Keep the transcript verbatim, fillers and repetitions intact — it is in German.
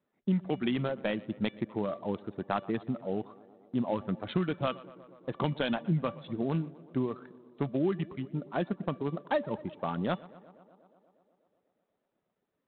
in Probleme, weil sich Mexiko als Resultat dessen auch im Ausland verschuldet hat. Es kommt zu einer Invasion durch sowohl die Briten als auch die Franzosen als auch die Spanier.